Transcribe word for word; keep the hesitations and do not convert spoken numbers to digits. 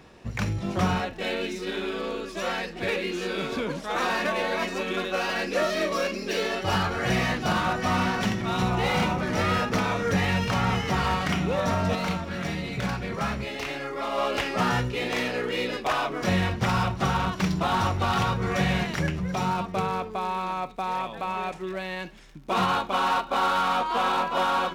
Tried Betty Lou, tried Betty Lou, tried Betty Lou, but I knew she wouldn't do. Bobber and Bob Bob, Bobber and Bobber and Bob Bob. Take me, you got me rocking and a rolling, rocking and a reeling. Bobber and Bob Bob, Bob Bobber and Bob Bob Bob Bob Bobber and Bob Bob Bob Bob Bob